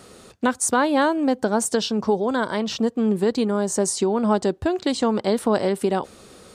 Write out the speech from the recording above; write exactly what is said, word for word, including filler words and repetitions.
Nach zwei Jahren mit drastischen Corona-Einschnitten wird die neue Session heute pünktlich um elf Uhr elf wieder